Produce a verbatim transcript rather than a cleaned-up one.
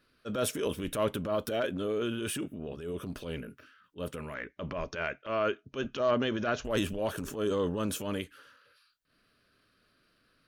the best fields. We talked about that in the, the Super Bowl. They were complaining left and right about that. Uh, but uh, maybe that's why he's walking, uh, runs funny.